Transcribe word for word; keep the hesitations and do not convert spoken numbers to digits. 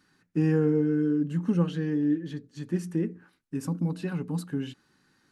Et euh, du coup, genre, j'ai j'ai- j'ai testé. Et sans te mentir, je pense que